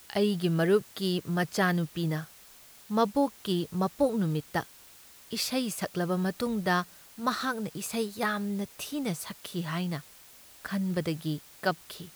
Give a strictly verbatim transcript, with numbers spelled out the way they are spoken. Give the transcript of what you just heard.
ꯑꯩꯒꯤ ꯃꯔꯨꯞꯀꯤ ꯃꯆꯥꯅꯨꯄꯤꯅ ꯃꯕꯣꯛꯀꯤ ꯃꯄꯣꯛ ꯅꯨꯃꯤꯠꯇ ꯏꯁꯩ ꯁꯛꯂꯕ ꯃꯇꯨꯡꯗ ꯃꯍꯥꯛꯅ ꯏꯁꯩ ꯌꯥꯝꯅ ꯊꯤꯅ ꯁꯛꯈꯤ ꯍꯥꯏꯅ ꯈꯟꯕꯗꯒꯤ ꯀꯞꯈꯤ ꯫